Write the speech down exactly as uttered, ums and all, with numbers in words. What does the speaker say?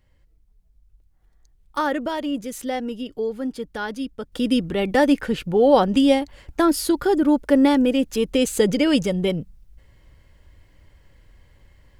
हर बारी जिसलै मिगी ओवन च ताजी पक्की दी ब्रैड्डा दी खशबोऽ औंदी ऐ तां सुखद रूप कन्नै मेरे चेते सजरे होई जंदे न।